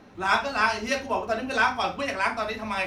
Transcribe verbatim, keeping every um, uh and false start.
ล้างก็ล้างไอ้เหี้ยกูบอกว่าตอนนี้มึงล้างก่อนกูไม่อยากล้างตอนนี้ทำไม